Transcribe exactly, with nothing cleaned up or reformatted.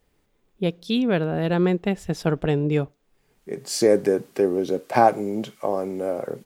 Y aquí verdaderamente se sorprendió. It said that there was a patent on uh,